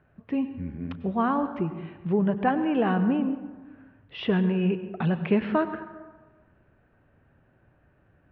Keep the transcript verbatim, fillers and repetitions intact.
אותי. Mm-hmm. הוא ראה אותי, והוא נתן לי להאמין שאני על הכיפק,